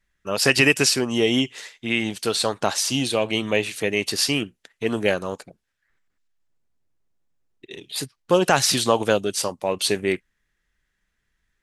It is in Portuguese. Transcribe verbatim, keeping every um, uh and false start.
Não, se a direita se unir aí e trouxer um Tarcísio ou alguém mais diferente assim, ele não ganha, não, cara. Você põe o Tarcísio no governador de São Paulo pra você ver.